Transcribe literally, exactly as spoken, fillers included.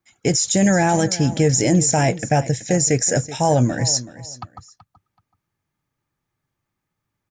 Its generality gives insight about the physics of polymers.